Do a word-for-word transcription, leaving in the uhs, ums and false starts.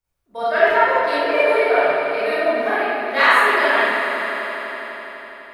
ବଦଳିବାକୁ କେମିତି ଭୁଲିଗଲ? ଏବେ ମୋ ମୁହଁରେ ରାସ୍ ହେଇଗଲାଣି!